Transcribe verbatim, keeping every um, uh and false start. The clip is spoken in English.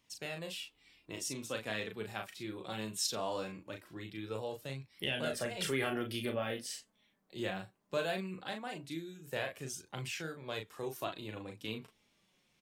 Spanish, and it seems like I would have to uninstall and like redo the whole thing. Yeah, but, that's like hey, three hundred gigabytes. Yeah, but I'm I might do that because I'm sure my profile, you know, my game